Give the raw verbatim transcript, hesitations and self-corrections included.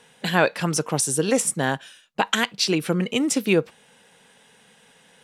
how it comes across as a listener, but actually from an interviewer